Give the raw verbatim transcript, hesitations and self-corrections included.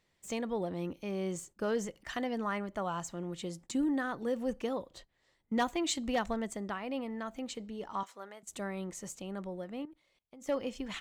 Sustainable living is goes kind of in line with the last one, which is do not live with guilt. Nothing should be off limits in dieting, and nothing should be off limits during sustainable living. And so if you